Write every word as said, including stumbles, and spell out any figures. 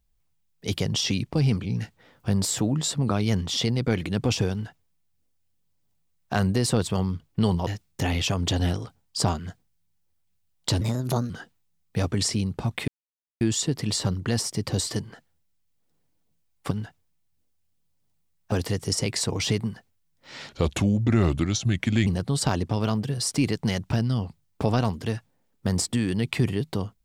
Ikke en sky på himmelen, og en sol som ga gjenskinn i bølgene på sjøen. Andy så ut som om noen av det dreier seg om Janelle, sa han. Janelle Vann, ved appelsinpakkhuset til Sunblest i Tustin. For for trettiseks år siden. Det er to brødre som ikke lignet noe særlig på hverandre, stirret ned på henne og på hverandre, mens duene kurret og